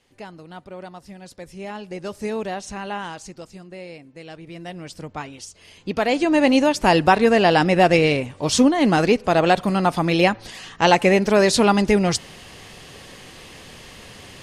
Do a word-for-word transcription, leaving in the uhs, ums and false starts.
Una programación especial de doce horas a la situación de, de la vivienda en nuestro país. Y para ello me he venido hasta el barrio de la Alameda de Osuna, en Madrid, para hablar con una familia a la que dentro de solamente unos